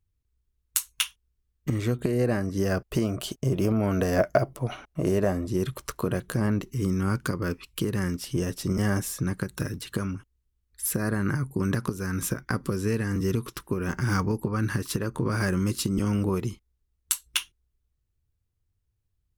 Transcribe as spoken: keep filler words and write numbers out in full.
Enjoka ey'erangi ya pinki eri omunda ya apo ey'erangi erikutukura kandi eineho akababi k'erangi ya kinyaatsi n'akataagi kamwe. Sarah nakunda kuzaanisa apo z'erangi erikutukura ahabw'okuba nihakira kuba harimu ekinyongori.